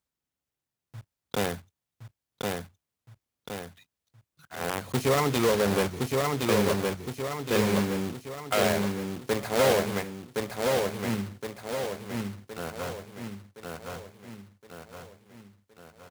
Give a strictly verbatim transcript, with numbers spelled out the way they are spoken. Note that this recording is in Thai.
เออเออเอออ่าคุณคิดว่ามันจะรวมกันเป็นคุณคิดว่ามันจะรวมกันเป็นคุณคิดว่ามันจะรวมกันเป็นคุณคิดว่ามันจะเป็นทั้งโลกใช่ไหมเป็นทั้งโลกใช่ไหมเป็นทั้งโลกใช่ไหมเป็นทั้งโลกใช่ไหม